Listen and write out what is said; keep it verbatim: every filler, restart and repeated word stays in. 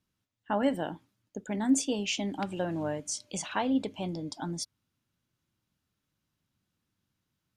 However, the pronunciation of loanwords is highly dependent on the speaker.